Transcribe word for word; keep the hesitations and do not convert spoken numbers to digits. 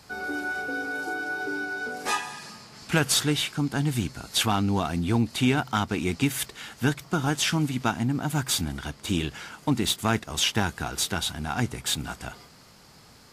Plötzlich kommt eine Viper. Zwar nur ein Jungtier, aber ihr Gift wirkt bereits schon wie bei einem erwachsenen Reptil und ist weitaus stärker als das einer Eidechsennatter.